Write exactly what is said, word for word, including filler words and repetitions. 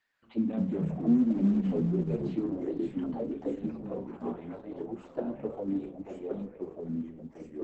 Attivati oscuri di soggegazione del suo capitalismo avevano degustato come un elemento